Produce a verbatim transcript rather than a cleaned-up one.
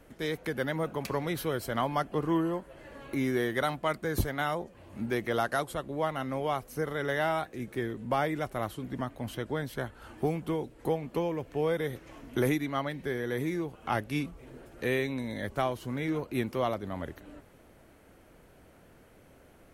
Es que tenemos el compromiso del senador Marco Rubio y de gran parte del Senado de que la causa cubana no va a ser relegada y que va a ir hasta las últimas consecuencias junto con todos los poderes legítimamente elegidos aquí en Estados Unidos y en toda Latinoamérica.